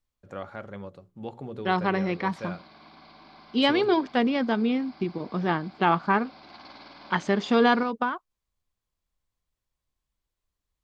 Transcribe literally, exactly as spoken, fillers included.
trabajar remoto. ¿Vos cómo te Trabajar gustaría? desde O casa. sea, Y a si mí vos... me gustaría también, tipo, o sea, trabajar, hacer yo la ropa